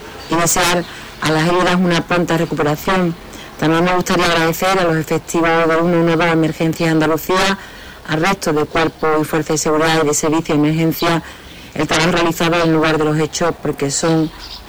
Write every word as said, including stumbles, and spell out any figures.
y desear a las heridas una pronta recuperación. También me gustaría agradecer a los efectivos de uno uno dos Emergencias Andalucía, al resto de cuerpos y fuerzas de seguridad y de servicios de emergencia, el trabajo realizado en lugar de los hechos, porque son